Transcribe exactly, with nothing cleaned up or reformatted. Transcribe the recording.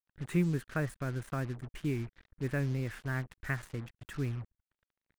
The tomb was close by the side of the pew, with only a flagged passage between.